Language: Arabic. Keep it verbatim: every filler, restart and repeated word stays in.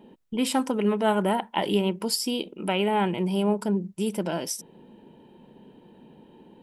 ليه شنطة بالمبلغ ده؟ يعني بصي، بعيدا عن ان هي ممكن دي تبقى